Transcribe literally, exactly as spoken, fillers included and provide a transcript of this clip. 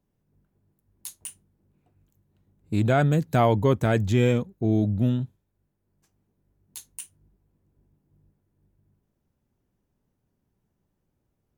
Ìdá mẹ́ta ọgọ́ta jẹ́ ogún.